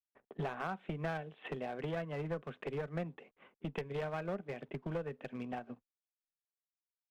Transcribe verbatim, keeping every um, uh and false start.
La A final se le habría añadido posteriormente y tendría valor de artículo determinado.